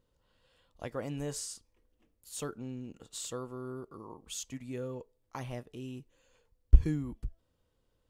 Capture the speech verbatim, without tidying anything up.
Like right in this certain server or studio, I have a poop